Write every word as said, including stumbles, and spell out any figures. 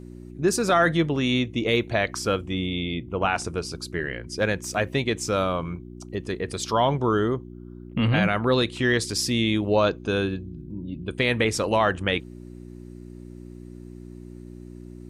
This is arguably the apex of the the Last of Us experience, and it's I think it's um it's a, it's a strong brew, mm-hmm. and I'm really curious to see what the the fan base at large make.